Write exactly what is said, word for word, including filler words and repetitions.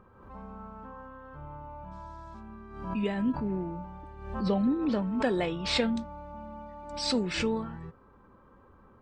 远古隆隆的雷声，诉说